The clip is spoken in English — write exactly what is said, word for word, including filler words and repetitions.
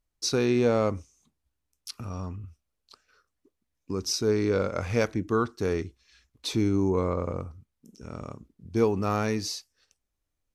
say, uh, um, let's say a, a happy birthday to uh, uh, Bill Nye's